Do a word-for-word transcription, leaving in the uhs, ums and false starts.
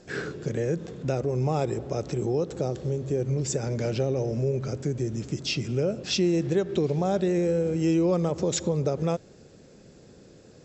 cred, dar un mare patriot, că altminteri nu se angaja la o muncă atât de dificilă și, drept urmare, Ion a fost condamnat.